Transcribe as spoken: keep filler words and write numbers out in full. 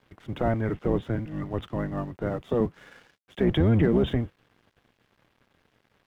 take some time there to fill us in on what's going on with that. So stay tuned. You're listening